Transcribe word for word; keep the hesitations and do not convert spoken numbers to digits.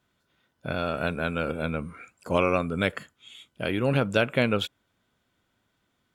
uh, and and a, and a collar on the neck. Uh, you don't have that kind of